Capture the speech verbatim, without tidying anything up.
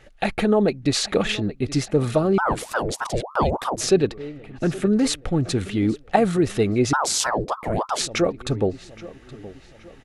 economic discussion, it is the value of things that is being considered, and from this point of view, everything is indestructible.